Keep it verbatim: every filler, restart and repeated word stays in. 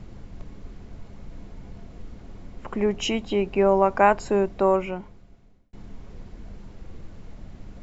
включите геолокацию тоже